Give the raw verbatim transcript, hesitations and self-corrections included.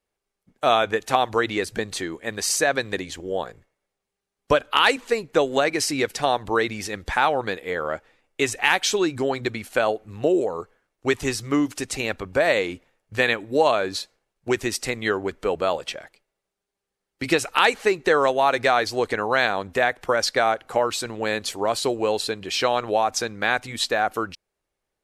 uh, that Tom Brady has been to and the seven that he's won. But I think the legacy of Tom Brady's empowerment era is actually going to be felt more with his move to Tampa Bay than it was with his tenure with Bill Belichick. Because I think there are a lot of guys looking around, Dak Prescott, Carson Wentz, Russell Wilson, Deshaun Watson, Matthew Stafford,